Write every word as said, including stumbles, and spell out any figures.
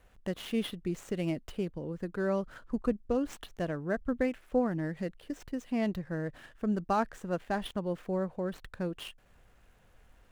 that she should be sitting at table with a girl who could boast that a reprobate foreigner had kissed his hand to her from the box of a fashionable four-horsed coach.